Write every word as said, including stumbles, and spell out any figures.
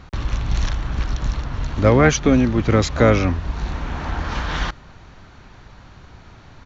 Давай что-нибудь расскажем.